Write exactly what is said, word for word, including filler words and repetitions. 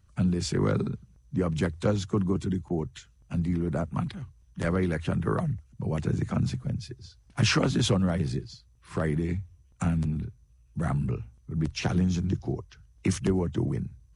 And they say, well, the objectors could go to the court and deal with that matter. They have an election to run. But what are the consequences? As sure as the sun rises, Friday and Bramble will be challenged in the court if they were to win.